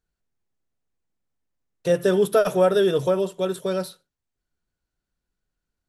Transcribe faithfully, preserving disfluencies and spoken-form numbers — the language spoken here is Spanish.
¿Qué te gusta jugar de videojuegos? ¿Cuáles juegas?